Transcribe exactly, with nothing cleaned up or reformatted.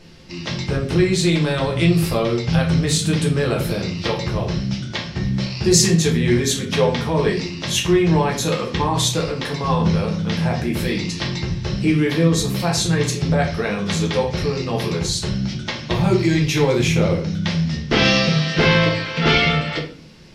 then please email info at mr demille f m dot com. This interview is with John Colley, screenwriter of Master and Commander and Happy Feet. He reveals a fascinating background as a doctor and novelist. I hope you enjoy the show.